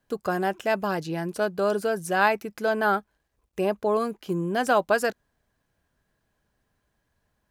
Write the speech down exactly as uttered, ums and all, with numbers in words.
दुकानांतल्या भाजयांचो दर्जो जाय तितलो ना तें पळोवन खिन्न जावपासारकें